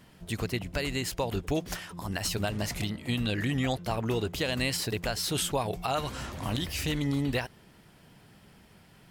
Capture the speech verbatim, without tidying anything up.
Du côté du Palais des Sports de Pau, en Nationale Masculine un, l'Union Tarbes-Lourdes Pyrénées se déplace ce soir au Havre en Ligue féminine.